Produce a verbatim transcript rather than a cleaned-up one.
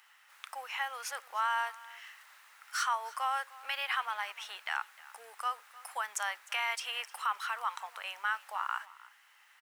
กูแค่รู้สึกว่าเขาก็ไม่ได้ทำอะไรผิดอ่ะกูก็ควรจะแก้ที่ความคาดหวังของตัวเองมากกว่า